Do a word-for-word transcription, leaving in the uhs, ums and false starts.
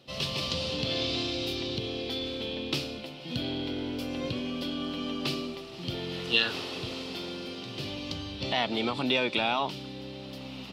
เนี่ยแอบหนีมาคนเดียวอีกแล้ว